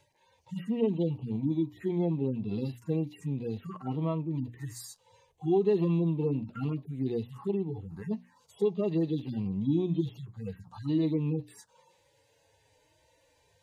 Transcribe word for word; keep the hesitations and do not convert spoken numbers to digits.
구십 년 전부터 미국 프리미엄 브랜드 에스텐의 침대에서 아르망드 매트리스, 고대 전문 브랜드 아나프길에서 허리보호대, 소파 제조장인 이은조 소파에서 반려견 매트,